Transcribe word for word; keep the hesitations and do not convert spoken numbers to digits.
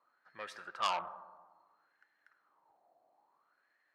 Most of the time.